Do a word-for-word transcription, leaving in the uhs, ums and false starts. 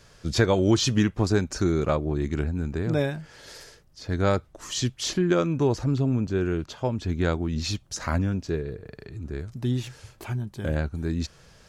제가 오십일 퍼센트라고 얘기를 했는데요. 네. 제가 구십칠 년도 삼성 문제를 처음 제기하고 이십사 년째인데요. 근데 이십사 년째. 네, 근데 이